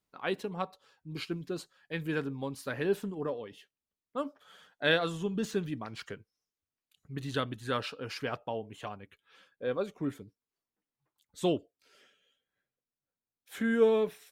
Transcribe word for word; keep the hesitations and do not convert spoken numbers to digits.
ein Item hat, ein bestimmtes, entweder dem Monster helfen oder euch. Ne? Äh, also so ein bisschen wie Munchkin. Mit dieser, mit dieser Sch- äh, Schwertbau-Mechanik. Äh, was ich cool finde. So. Für